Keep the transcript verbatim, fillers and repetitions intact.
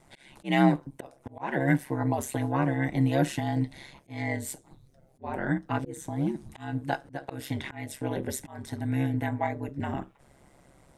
You know, the water, if we're mostly water in the ocean, is water, obviously. Um, the, the ocean tides really respond to the moon, then why would not